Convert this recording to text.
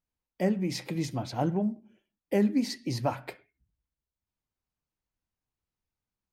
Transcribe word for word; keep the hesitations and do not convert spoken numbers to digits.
Elvis Christmas Album, Elvis is Back.